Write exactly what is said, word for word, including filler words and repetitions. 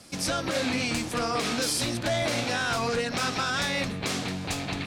Some relief from the scenes playing out in my mind.